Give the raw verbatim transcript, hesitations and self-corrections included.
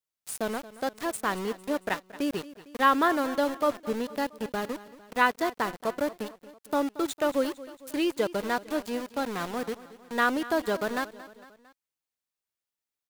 ଦର୍ଶନ ତଥା ସାନ୍ନିଧ୍ୟ ପ୍ରାପ୍ତିରେ ରାମାନନ୍ଦଙ୍କ ଭୂମିକା ଥିବାରୁ ରାଜା ତାଙ୍କ ପ୍ରତି ସନ୍ତୁଷ୍ଟ ହୋଇ ଶ୍ରୀ ଜଗନ୍ନାଥଜୀଉଙ୍କ ନାମରେ ନାମିତ ଜଗନ୍ନାଥ